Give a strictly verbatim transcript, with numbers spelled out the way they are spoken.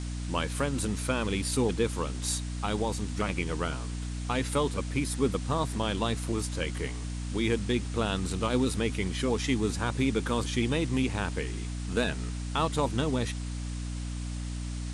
My friends and family saw a difference. I wasn't dragging around. I felt at peace with the path my life was taking. We had big plans and I was making sure she was happy because she made me happy. Then, out of nowhere,